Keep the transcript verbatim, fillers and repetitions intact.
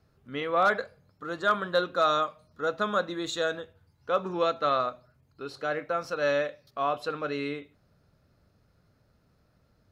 मेवाड़ प्रजामंडल का प्रथम अधिवेशन कब हुआ था? तो इसका करेक्ट आंसर है ऑप्शन नंबर ए